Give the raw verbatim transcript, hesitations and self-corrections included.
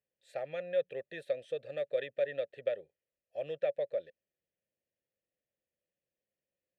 ସାମାନ୍ୟ ତ୍ରୁଟି ସଂଶୋଧନ କରିପାରି ନଥିବାରୁ ଅନୁତାପ କଲେ।